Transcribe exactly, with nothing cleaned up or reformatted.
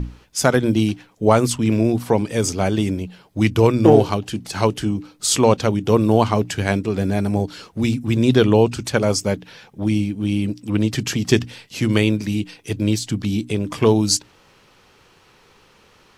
Suddenly, once we move from Ezlaleni, we don't know how to how to slaughter. We don't know how to handle an animal. We we need a law to tell us that we we we need to treat it humanely. It needs to be enclosed.